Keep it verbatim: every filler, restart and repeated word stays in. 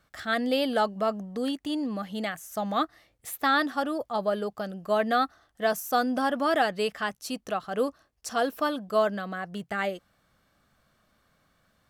खानले लगभग दुई तिन महिनासम्म स्थानहरू अवलोकन गर्न र सन्दर्भ र रेखाचित्रहरू छलफल गर्नमा बिताए।